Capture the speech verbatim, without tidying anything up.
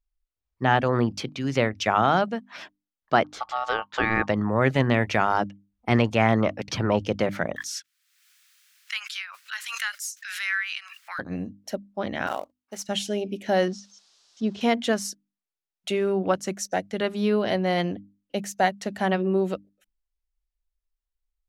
not only to do their job, but to do their job and more than their job, and again, to make a difference. Thank you. I think that's very important to point out, especially because you can't just do what's expected of you and then expect to kind of move